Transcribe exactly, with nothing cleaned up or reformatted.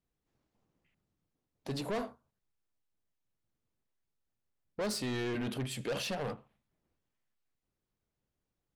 T'as dit quoi? Ouais, c'est le truc super cher là.